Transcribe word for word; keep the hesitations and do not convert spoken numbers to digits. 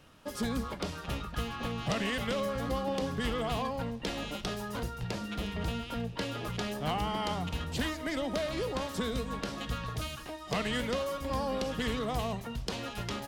Too. Honey, you know it won't be long. Ah, treat me the way you want to. Honey, you know it won't be long.